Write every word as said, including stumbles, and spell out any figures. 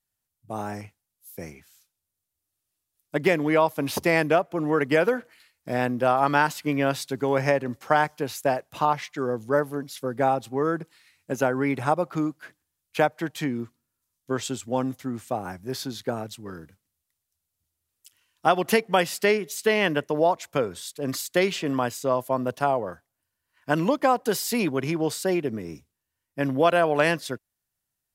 by faith. Again, we often stand up when we're together, and uh, I'm asking us to go ahead and practice that posture of reverence for God's word as I read Habakkuk chapter two, verses one through five. This is God's word. I will take my stand at the watchpost and station myself on the tower and look out to see what he will say to me and what I will answer.